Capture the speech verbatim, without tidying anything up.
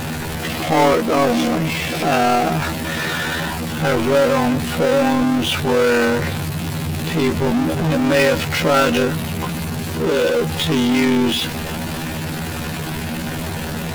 part of uh, I've read on forums where people may have tried to, uh, to use